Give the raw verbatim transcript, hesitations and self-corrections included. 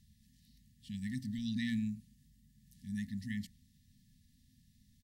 So they get the gold in, and they can transfer.